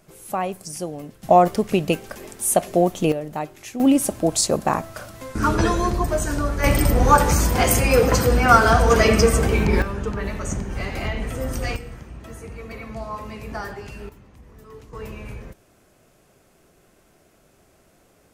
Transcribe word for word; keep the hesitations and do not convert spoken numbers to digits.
five zone orthopedic support layer that truly supports your back. हम लोगों को पसंद होता है कि बहुत ऐसे उछलने वाला हो, लाइक जैसे कि जो मैंने पसंद किया है, एंड दिस इज लाइक जैसे कि मेरी मॉम, मेरी दादी लोग को ये